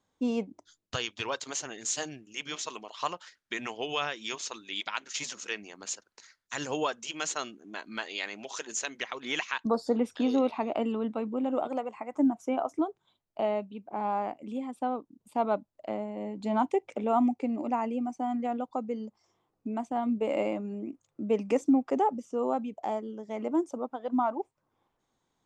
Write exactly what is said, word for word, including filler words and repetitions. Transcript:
اكيد. طيب دلوقتي مثلا الانسان ليه بيوصل لمرحله بانه هو يوصل يبقى عنده شيزوفرينيا مثلا؟ هل هو دي مثلا ما ما يعني مخ الانسان بيحاول يلحق؟ بص، السكيزو والحاجات والبايبولر واغلب الحاجات النفسيه اصلا آه، بيبقى ليها سبب سبب جيناتيك، اللي هو ممكن نقول عليه مثلا ليه علاقه بال مثلا ب- آم، بالجسم وكده، بس هو بيبقى غالبا سببها غير معروف.